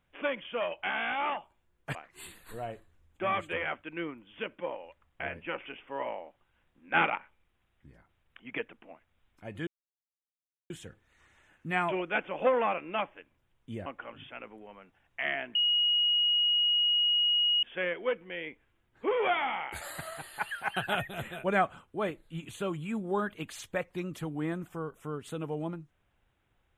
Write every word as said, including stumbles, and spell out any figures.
Think so, Al? Bye. Right. Dog Day Afternoon, Zippo, and right. Justice for All. Nada. Yeah. You get the point. I do, sir. Now, so that's a whole lot of nothing. Yeah. Punk comes son of a woman, and say it with me, hoo-ah! Well, now, wait, so you weren't expecting to win for, for Son of a Woman?